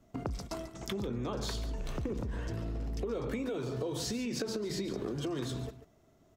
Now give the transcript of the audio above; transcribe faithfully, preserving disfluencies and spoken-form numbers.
Those are nuts. What are peanuts? Oh, seeds, sesame seed joints.